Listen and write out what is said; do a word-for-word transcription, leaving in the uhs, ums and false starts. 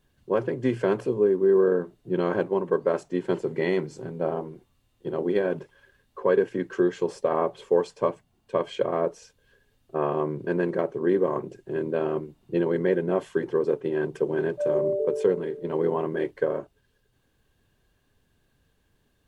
Well, I think defensively, we were, you know, had one of our best defensive games. And, um, you know, we had quite a few crucial stops, forced tough, tough shots, um, and then got the rebound. And, um, you know, we made enough free throws at the end to win it. Um, but certainly, you know, we want to make, uh,